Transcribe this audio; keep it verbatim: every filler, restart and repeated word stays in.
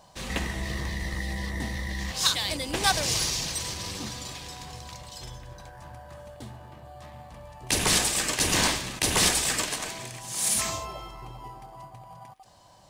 Shine. And another one.